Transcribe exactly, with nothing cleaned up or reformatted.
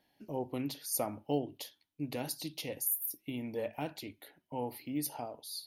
Opened some old, dusty chests in the attic of his house.